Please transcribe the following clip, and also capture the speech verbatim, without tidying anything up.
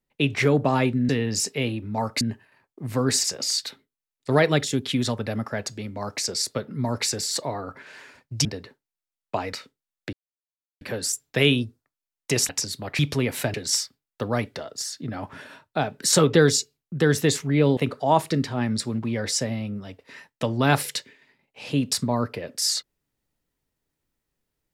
a Joe Biden is a Marxist versus. The right likes to accuse all the Democrats of being Marxists, but Marxists are defended by it because they dislike as much, deeply offended as the right does, you know. Uh, so there's there's this real, I think oftentimes when we are saying like the left hates markets,